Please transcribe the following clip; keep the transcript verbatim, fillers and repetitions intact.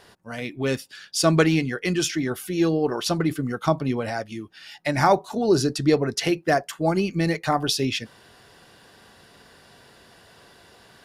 right? With somebody in your industry or field or somebody from your company, what have you. And how cool is it to be able to take that twenty minute conversation